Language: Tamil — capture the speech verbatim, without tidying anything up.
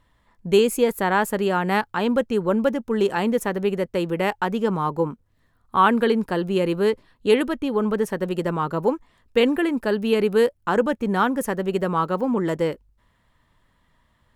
தேசிய சராசரியான ஐம்பத்தி ஒன்பது புள்ளி ஐந்து சதவிகிதத்தை விட அதிகமாகும். ஆண்களின் கல்வியறிவு எழுபத்தி ஒன்பது சதவிகிதமாகவும், பெண்களின் கல்வியறிவு அறுபத்தி நான்கு சதவிகிதமாகவும் உள்ளது.